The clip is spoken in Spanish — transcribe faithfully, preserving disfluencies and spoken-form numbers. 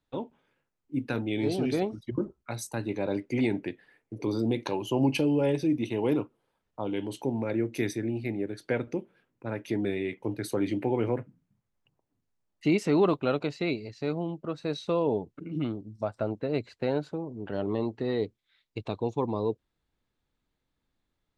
y también en Ok, su ok. distribución hasta llegar al cliente. Entonces me causó mucha duda eso y dije, bueno, hablemos con Mario, que es el ingeniero experto, para que me contextualice un poco mejor. Sí, seguro, claro que sí. Ese es un proceso bastante extenso. Realmente está conformado